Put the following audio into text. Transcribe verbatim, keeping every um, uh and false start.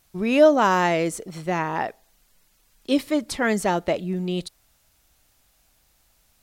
realize that if it turns out that you need